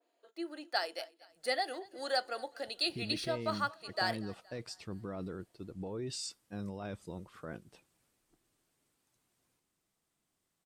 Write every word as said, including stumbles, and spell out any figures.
ಉರಿತಾ ಇದೆ. ಜನರು ಊರ ಪ್ರಮುಖನಿಗೆ ಹಿಡಿಶಾಪ ಹಾಕ್ತಿದ್ದಾರೆ. He became a kind of extra brother to the boys and a lifelong friend.